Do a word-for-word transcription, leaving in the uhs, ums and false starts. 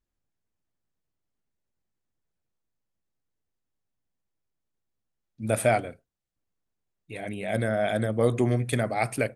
ده فعلا. يعني انا انا برضو ممكن ابعت لك